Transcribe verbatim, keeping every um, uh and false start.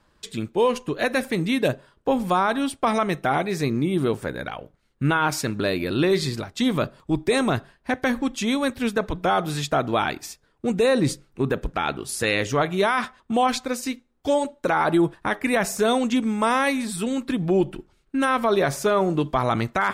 Este imposto é defendida por vários parlamentares em nível federal. Na Assembleia Legislativa, o tema repercutiu entre os deputados estaduais. Um deles, o deputado Sérgio Aguiar, mostra-se contrário à criação de mais um tributo. Na avaliação do parlamentar,